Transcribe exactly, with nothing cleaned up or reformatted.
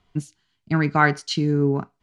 in regards to